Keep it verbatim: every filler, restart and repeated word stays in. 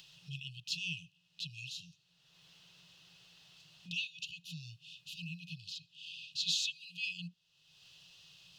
men inviterer til måltid. Det er udtryk for, for en anerkendelse. Så Simon vil en